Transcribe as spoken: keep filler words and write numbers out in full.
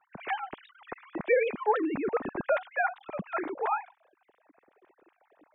Very important that you look at the dust caps, and I'll tell you why.